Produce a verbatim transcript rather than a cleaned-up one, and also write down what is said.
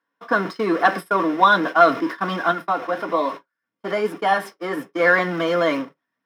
Welcome to episode one of Becoming Unfuckwithable. Today's guest is Darren Mayling.